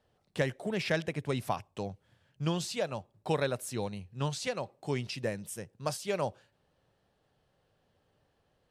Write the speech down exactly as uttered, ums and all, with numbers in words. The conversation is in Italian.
che alcune scelte che tu hai fatto non siano correlazioni, non siano coincidenze, ma siano